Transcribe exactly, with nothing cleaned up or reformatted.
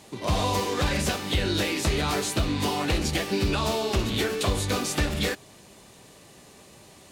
Oh, rise up, you lazy arse, the morning's getting old. Your toast gone stiff, you're